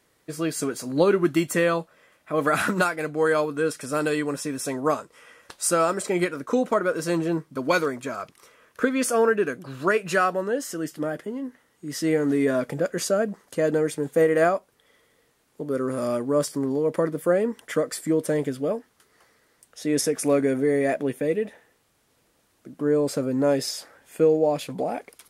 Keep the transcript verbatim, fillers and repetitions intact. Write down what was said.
So it's loaded with detail. However, I'm not going to bore y'all with this because I know you want to see this thing run. So I'm just going to get to the cool part about this engine, the weathering job. Previous owner did a great job on this, at least in my opinion. You see on the uh, conductor side, cab number's been faded out. A little bit of uh, rust in the lower part of the frame. Truck's fuel tank as well. C S six logo very aptly faded. The grills have a nice fill wash of black.